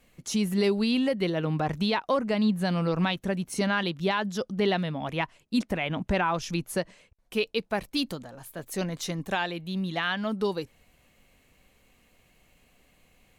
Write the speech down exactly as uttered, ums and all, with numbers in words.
Cisle Will della Lombardia organizzano l'ormai tradizionale viaggio della memoria, il treno per Auschwitz, che è partito dalla stazione centrale di Milano, dove